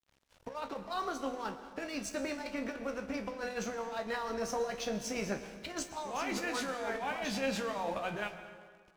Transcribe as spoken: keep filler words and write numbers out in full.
Barack Obama's the one who needs to be making good with the people in Israel right now in this election season. His policies. Why is Israel? Why is Israel? Uh,